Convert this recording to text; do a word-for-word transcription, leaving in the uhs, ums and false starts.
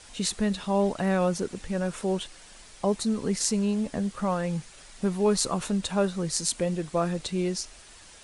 She spent whole hours at the pianoforte, alternately singing and crying, her voice often totally suspended by her tears.